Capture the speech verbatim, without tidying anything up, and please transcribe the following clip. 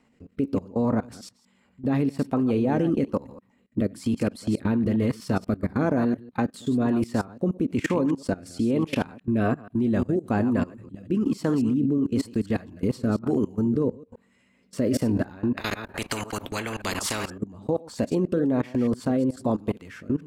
pitong oras. Dahil sa pangyayaring ito, nagsikap si Andanes sa pag-aaral at sumali sa kompetisyon sa siyensya na nilahukan ng labing isang libong estudyante sa buong mundo. Sa isang daan at pitungput walong bansang lumahok sa International Science Competition